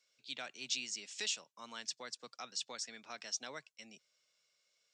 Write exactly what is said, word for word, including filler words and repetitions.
Bookie dot A G is the official online sportsbook of the Sports Gaming Podcast Network and the